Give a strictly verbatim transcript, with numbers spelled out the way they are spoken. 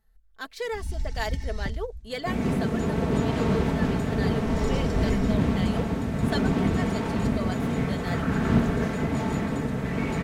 అక్షరాస్యత కార్యక్రమాల్లో ఎలాంటి సమర్థవంతమైన బోధనా విధానాలు ఉపయోగకరంగా ఉంటాయో సమగ్రంగా చర్చించుకోవాల్సి ఉందన్నారు.